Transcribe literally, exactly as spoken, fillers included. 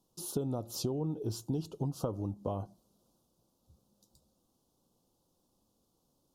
Diese Nation ist nicht unverwundbar.